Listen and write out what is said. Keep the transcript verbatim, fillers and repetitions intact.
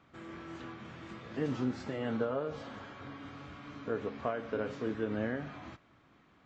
engine stand does. There's a pipe that I sleeved in there.